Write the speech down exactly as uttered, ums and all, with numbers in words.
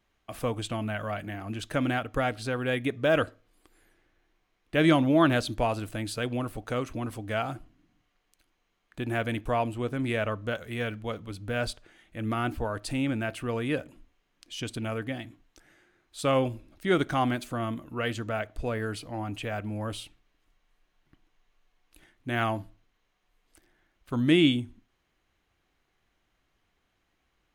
I'm focused on that right now. I'm just coming out to practice every day to get better. De'Vion Warren has some positive things to say. Wonderful coach, wonderful guy. Didn't have any problems with him. He had our be- he had what was best in mind for our team, and that's really it. It's just another game. So a few of the comments from Razorback players on Chad Morris. Now, for me,